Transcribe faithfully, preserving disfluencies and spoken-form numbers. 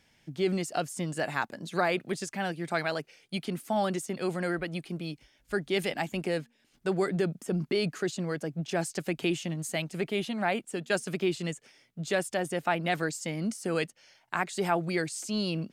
forgiveness of sins that happens, right? Which is kind of like you're talking about, like you can fall into sin over and over, but you can be forgiven. I think of the word, the some big Christian words like justification and sanctification, right? So justification is just as if I never sinned. So it's actually how we are seen